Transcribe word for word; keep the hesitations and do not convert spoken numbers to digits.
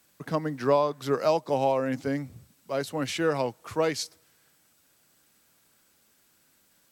overcoming drugs or alcohol or anything, but I just want to share how Christ